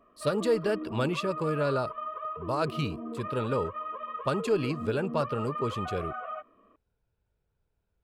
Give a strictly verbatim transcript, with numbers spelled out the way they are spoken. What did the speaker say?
సంజయ్ దత్, మనీషా కొయిరాలా 'బాఘీ' చిత్రంలో పంచోలి విలన్ పాత్రను పోషించారు.